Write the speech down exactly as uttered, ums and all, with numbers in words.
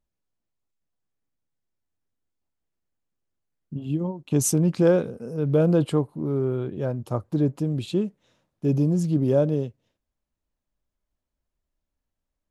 Yok, kesinlikle e, ben de çok e, yani takdir ettiğim bir şey. Dediğiniz gibi yani